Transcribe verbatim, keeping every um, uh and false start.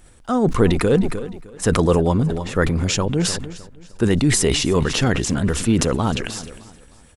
"Oh, pretty good," said the little woman, shrugging her shoulders. "Though they do say she overcharges and underfeeds her lodgers."